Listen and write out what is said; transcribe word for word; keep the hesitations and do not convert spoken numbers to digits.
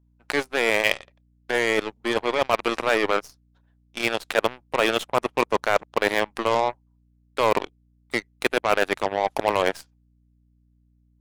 que es de del videojuego de Marvel Rivals y nos quedaron por ahí unos cuantos por tocar. Por ejemplo, Thor, ¿qué, qué te parece? ¿Cómo, cómo lo es?